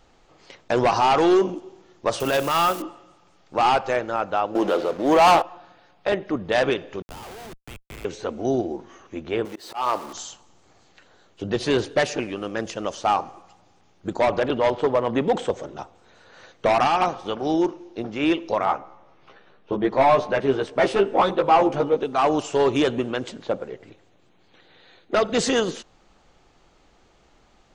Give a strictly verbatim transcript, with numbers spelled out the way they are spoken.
And wa Harun, wa Sulaiman, wa atayna Dawood Zabura, and to David, to Dawood, we gave Zabur, we gave the Psalms. So this is a special, you know, mention of Psalms, because that is also one of the books of Allah. Torah, Zabur, Injil, Quran. So because that is a special point about Hazrat Dawood, so he has been mentioned separately. Now this is